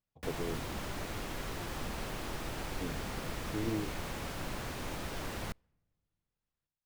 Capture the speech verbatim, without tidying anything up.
거든. 음. 음.